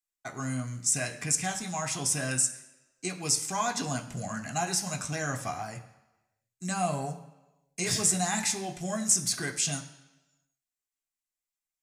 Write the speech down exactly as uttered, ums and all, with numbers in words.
that room said, because Kathy Marshall says it was fraudulent porn, and I just want to clarify, no, it was an actual porn subscription.